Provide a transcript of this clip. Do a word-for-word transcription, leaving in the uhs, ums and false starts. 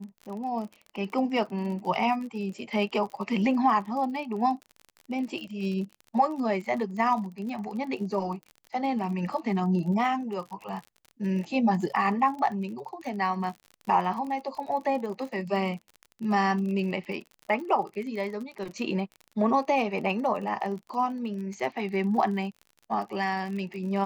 Đúng rồi, cái công việc, của em thì chị thấy, kiểu, có thể linh hoạt hơn đấy, đúng không? Bên chị thì mỗi người sẽ được giao một cái nhiệm vụ nhất định rồi, cho nên là mình không thể nào nghỉ ngang được, hoặc là, ừm, khi mà dự án đang bận mình cũng không thể nào mà bảo là "Hôm nay tôi không ô tê được, tôi phải về." Mà mình lại phải đánh đổi cái gì đấy, giống như kiểu chị này, muốn ô tê phải đánh đổi là, ừ, con mình sẽ phải về muộn này, hoặc là mình phải nhờ